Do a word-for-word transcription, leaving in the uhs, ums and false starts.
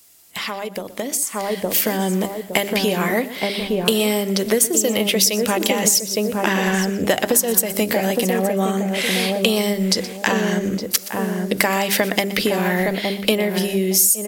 How I Built This, How I Built from N P R. And this is an interesting podcast. Um, the episodes, I think, are like an hour long. And um, a guy from N P R interviews